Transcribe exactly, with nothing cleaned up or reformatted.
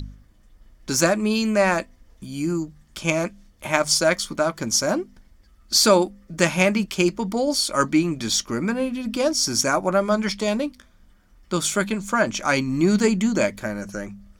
Does that mean that you can't have sex without consent? So the handicapables are being discriminated against? Is that what I'm understanding? Those frickin' French. I knew they do that kind of thing.